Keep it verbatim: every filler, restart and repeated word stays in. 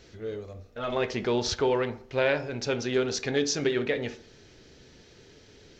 Agree with him. An unlikely goal-scoring player in terms of Jonas Knudsen, but you were getting your